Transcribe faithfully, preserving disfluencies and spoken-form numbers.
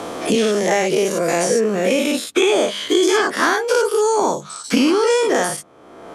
いろんなゲームが出てきて、で、じゃあ監督をビブレンダー